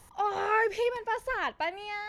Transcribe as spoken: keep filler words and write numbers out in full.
โอ้ยพี่เป็นประสาทปะเนี่ย